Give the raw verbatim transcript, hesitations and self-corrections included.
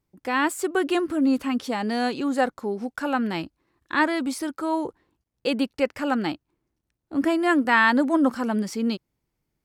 गासिबो गेमफोरनि थांखियानो इउजारखौ हुक खालामनाय आरो बिसोरखौ एडिक्टेट खालामनाय, ओंखायनो आं दानो बन्द खालामनोसै नै!